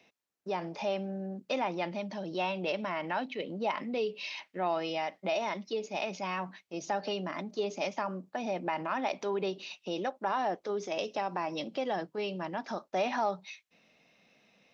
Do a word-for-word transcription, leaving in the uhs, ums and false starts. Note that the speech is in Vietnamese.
dành thêm ý là dành thêm thời gian để mà nói chuyện với ảnh đi, rồi, à, để ảnh chia sẻ là sao. Thì sau khi mà ảnh chia sẻ xong, có thể bà nói lại tôi đi, thì lúc đó là tôi sẽ cho bà những cái lời khuyên mà nó thực tế hơn.